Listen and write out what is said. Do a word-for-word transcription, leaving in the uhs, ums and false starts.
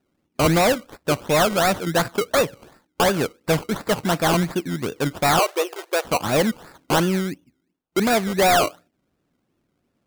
erneut davor saß und dachte, oh, also, das ist doch mal gar nicht so übel. Und zwar denke ich da vor allem an immer wieder